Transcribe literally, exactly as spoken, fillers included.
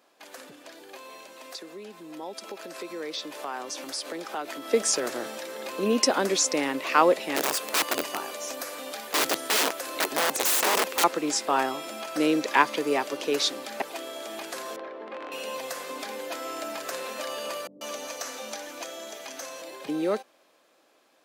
To read multiple configuration files from Spring Cloud Config Server, we need to understand how it handles property files. It needs a set properties file named after the application. In your